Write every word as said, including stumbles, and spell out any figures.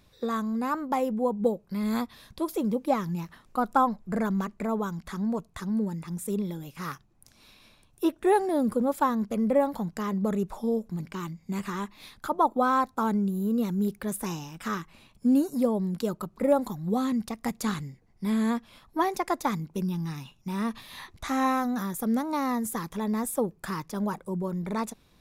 หลังน้ำใบบัวบกนะทุกสิ่งทุกอย่างเนี่ยก็ต้องระมัดระวังทั้งหมดทั้งมวลทั้งสิ้นเลยค่ะอีกเรื่องหนึ่งคุณผู้ฟังเป็นเรื่องของการบริโภคเหมือนกันนะคะเขาบอกว่าตอนนี้เนี่ยมีกระแสค่ะนิยมเกี่ยวกับเรื่องของว่านจักจั่นนะว่านจักจั่นเป็นยังไงนะทางสำนักงานสาธารณสุขค่ะจังหวัดอุบลราช